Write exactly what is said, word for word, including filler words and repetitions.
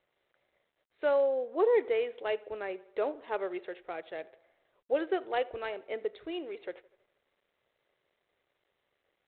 So what are days like when I don't have a research project? What is it like when I am in between research?